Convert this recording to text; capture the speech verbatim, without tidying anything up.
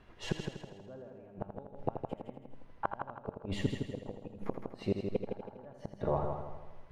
Susoko udalerrian dago parkearen Arabako izutzeko informazio eta galdera zentroa.